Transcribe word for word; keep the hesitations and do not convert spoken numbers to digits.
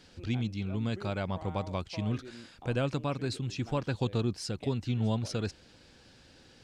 primii din lume care am aprobat vaccinul. Pe de altă parte, sunt și foarte hotărât să continuăm să respectăm